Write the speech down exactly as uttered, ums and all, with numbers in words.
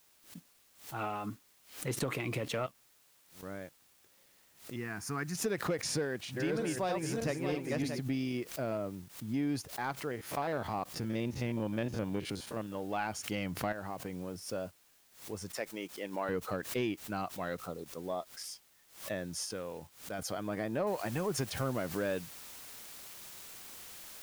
um, they still can't catch up. Right. Yeah, so I just did a quick search. There Demon sliding is a technique that used to be um, used after a fire hop to maintain momentum, which was from the last game. Fire hopping was uh, was a technique in Mario Kart eight, not Mario Kart eight Deluxe. And so that's why I'm like, I know, I know it's a term I've read